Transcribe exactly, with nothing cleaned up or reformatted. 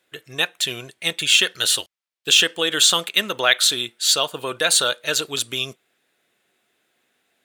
Neptune anti-ship missile. The ship later sunk in the Black Sea south of Odessa as it was being